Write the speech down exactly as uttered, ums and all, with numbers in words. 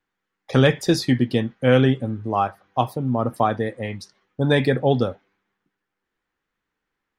Collectors who begin early in life often modify their aims when they get older.